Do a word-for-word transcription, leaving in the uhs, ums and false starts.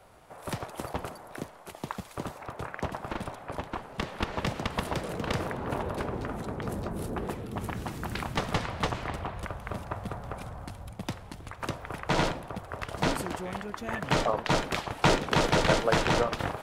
User joined your channel. Oh, that light is on.